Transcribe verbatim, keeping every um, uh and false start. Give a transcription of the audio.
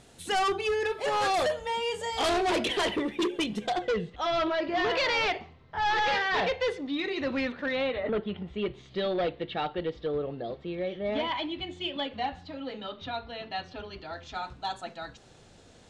So beautiful! It looks amazing! Oh my god, it really does! Oh my god! Look at it! Ah. Look, at, look at this beauty that we have created. Look, you can see it's still like the chocolate is still a little melty right there. Yeah, and you can see like that's totally milk chocolate, that's totally dark chocolate, that's like dark